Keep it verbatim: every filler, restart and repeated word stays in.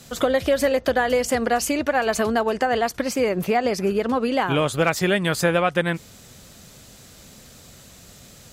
Los colegios electorales en Brasil para la segunda vuelta de las presidenciales. Guillermo Vila. Los brasileños se debaten en